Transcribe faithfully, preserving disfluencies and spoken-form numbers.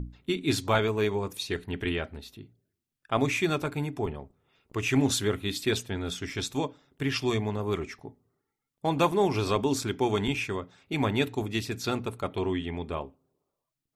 и избавила его от всех неприятностей. А мужчина так и не понял, почему сверхъестественное существо пришло ему на выручку. Он давно уже забыл слепого нищего и монетку в десять центов, которую ему дал.